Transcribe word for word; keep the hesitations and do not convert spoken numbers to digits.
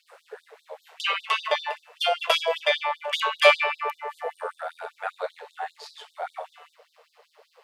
for uh, Mellow Nights as well.